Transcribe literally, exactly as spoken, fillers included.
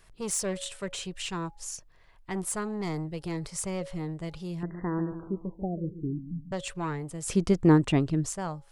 He searched for cheap shops, and some men began to say of him that he had found a cheap establishment of such wines as he did not drink himself.